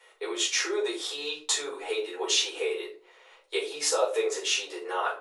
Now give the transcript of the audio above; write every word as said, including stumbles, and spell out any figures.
It was true that he, too, hated what she hated, yet he saw things that she did not.